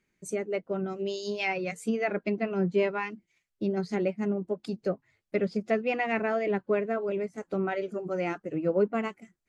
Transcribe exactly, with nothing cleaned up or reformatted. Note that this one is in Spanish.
la economía y así de repente nos llevan y nos alejan un poquito. Pero si estás bien agarrado de la cuerda, vuelves a tomar el rumbo de, ah, pero yo voy para acá.